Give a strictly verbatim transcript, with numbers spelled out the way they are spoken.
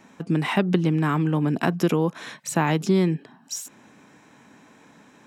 منحب اللي منعمله منقدره سعيدين.